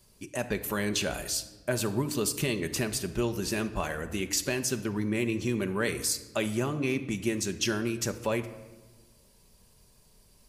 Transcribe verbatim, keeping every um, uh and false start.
The epic franchise. As a ruthless king attempts to build his empire at the expense of the remaining human race, a young ape begins a journey to fight